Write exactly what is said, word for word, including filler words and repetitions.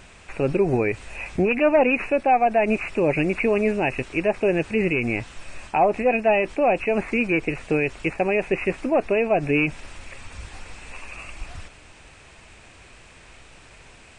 другой. Не говорит, что та вода ничтожна, ничего не значит и достойна презрения, а утверждает то, о чем свидетельствует, и самое существо той воды.